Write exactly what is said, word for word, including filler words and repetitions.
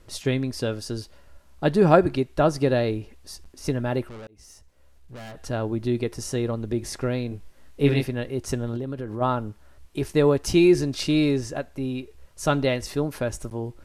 streaming services. I do hope it get, does get a cinematic release, that uh, we do get to see it on the big screen, even if in a, it's in a limited run. If there were tears and cheers at the Sundance Film Festival,